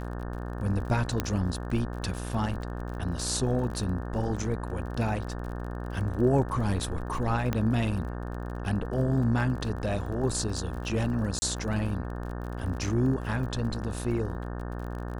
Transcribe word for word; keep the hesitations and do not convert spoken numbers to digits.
when the battle drums beat to fight, and the swords in baldric were dight, and war cries were cried amain, and all mounted their horses of generous strain, and drew out into the field,